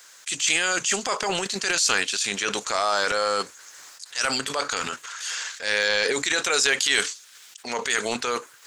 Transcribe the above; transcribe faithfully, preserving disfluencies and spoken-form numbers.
que tinha, tinha um papel muito interessante, assim, de educar, era, era muito bacana. É, eu queria trazer aqui uma pergunta